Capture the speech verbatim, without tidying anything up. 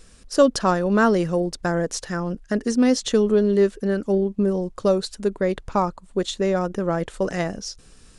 So Ty O'Malley holds Barrettstown, and Ismay's children live in an old mill close to the great park of which they are the rightful heirs.